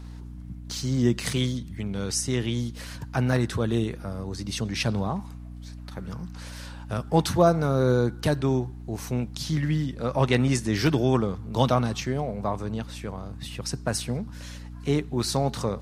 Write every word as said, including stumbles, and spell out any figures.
qui écrit une série Anna l'étoilée euh, aux éditions du Chat Noir. C'est très bien. Euh, Antoine euh, Cadeau, au fond, qui lui euh, organise des jeux de rôle grandeur nature. On va revenir sur, euh, sur cette passion. Et au centre